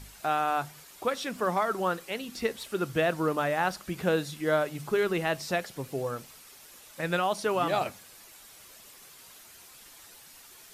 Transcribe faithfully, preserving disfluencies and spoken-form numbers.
Uh, question for Hard One. Any tips for the bedroom? I ask because you're, uh, you've clearly had sex before. And then also... Um, yeah.